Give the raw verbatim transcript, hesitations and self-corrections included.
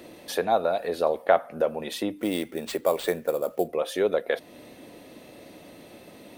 Ensenada és el cap de municipi i principal centre de població d'aquest municipi.